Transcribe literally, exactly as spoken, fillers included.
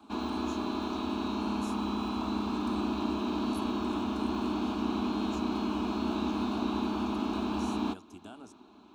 Jel ti danas